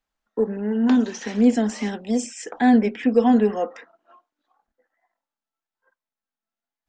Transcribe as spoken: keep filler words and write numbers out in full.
Au moment de sa mise en service, un des plus grands d'Europe.